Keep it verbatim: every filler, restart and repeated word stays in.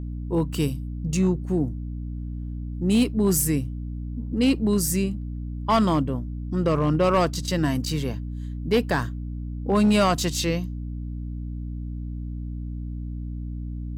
oke dị ukwuu n'ikpụzi n'ikpụzi ọnọdụ ndọrọ ndọrọ ọchịchị Naịjirịa dịka onye ọchịchị